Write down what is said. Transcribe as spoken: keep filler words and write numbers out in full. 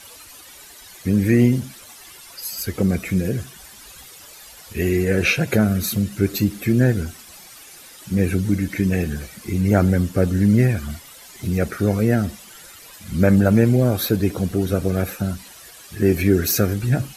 Une vie, c'est comme un tunnel, et à chacun son petit tunnel. Mais au bout du tunnel, il n'y a même pas de lumière, il n'y a plus rien. Même la mémoire se décompose avant la fin. Les vieux le savent bien.